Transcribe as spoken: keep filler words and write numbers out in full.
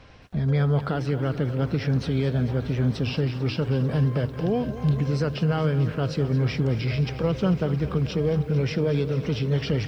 Ja miałem okazję w latach dwa tysiące jeden do dwa tysiące sześć był szefem N B P u. Gdy zaczynałem, inflacja wynosiła dziesięć procent, a gdy kończyłem, wynosiła jeden przecinek sześć